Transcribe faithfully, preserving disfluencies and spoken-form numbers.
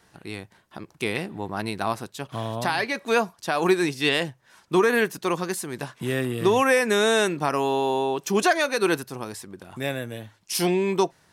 예, 함께 뭐 많이 나왔었죠. 어. 자, 알겠고요. 자, 우리는 이제 노래를 듣도록 하겠습니다. 예, 예. 노래는 바로 조장혁의 노래 듣도록 하겠습니다. 네네네. 중독.